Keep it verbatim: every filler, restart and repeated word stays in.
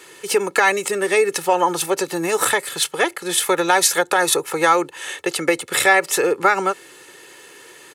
je elkaar niet in de reden te vallen, anders wordt het een heel gek gesprek. Dus voor de luisteraar thuis, ook voor jou, dat je een beetje begrijpt uh, waarom het...